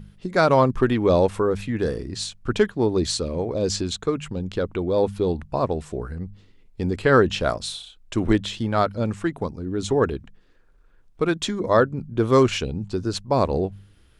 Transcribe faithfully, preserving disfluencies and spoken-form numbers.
He got on pretty well for a few days, particularly so as his coachman kept a well-filled bottle for him in the carriage house, to which he not unfrequently resorted. But a too ardent devotion to this bottle